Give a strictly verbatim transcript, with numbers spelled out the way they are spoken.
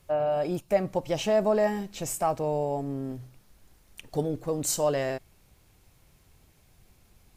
eh, il tempo piacevole, c'è stato mh, comunque un sole